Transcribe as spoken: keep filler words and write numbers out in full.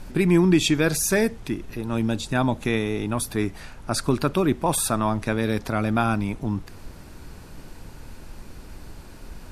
Primi undici versetti, e noi immaginiamo che i nostri ascoltatori possano anche avere tra le mani un